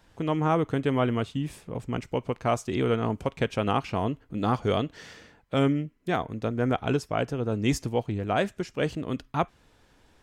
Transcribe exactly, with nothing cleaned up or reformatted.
genommen habe. Könnt ihr mal im Archiv auf meinsportpodcast punkt de oder in eurem Podcatcher nachschauen und nachhören. Ähm, ja, und dann werden wir alles Weitere dann nächste Woche hier live besprechen und ab